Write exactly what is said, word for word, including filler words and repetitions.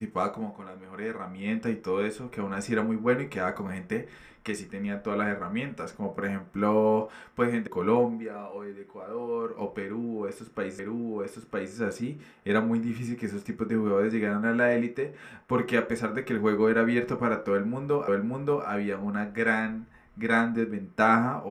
tipaba como con las mejores herramientas y todo eso, que aún así era muy bueno y quedaba con gente que sí tenía todas las herramientas, como por ejemplo, pues gente de Colombia o de Ecuador o Perú o estos países, Perú o estos países así. Era muy difícil que esos tipos de jugadores llegaran a la élite, porque a pesar de que el juego era abierto para todo el mundo, todo el mundo había una gran, gran desventaja